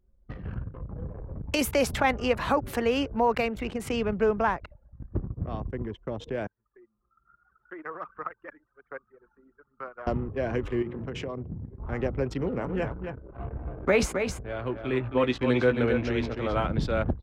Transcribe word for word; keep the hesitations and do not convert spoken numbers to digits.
Is this twenty of hopefully more games we can see when blue and black? Oh, fingers crossed, yeah. It's been a rough ride getting to the twenty in a season, but um, yeah, hopefully we can push on and get plenty more now. Yeah, yeah. Race, race. Yeah, hopefully. Body's feeling good, no injuries, nothing like that, and it's uh,